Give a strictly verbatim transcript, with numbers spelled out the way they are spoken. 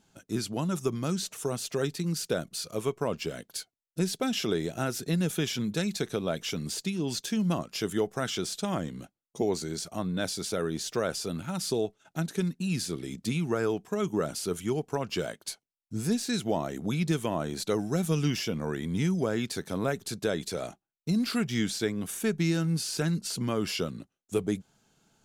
is one of the most frustrating steps of a project, especially as inefficient data collection steals too much of your precious time, causes unnecessary stress and hassle, and can easily derail progress of your project. This is why we devised a revolutionary new way to collect data, introducing Fibion Sense Motion, the big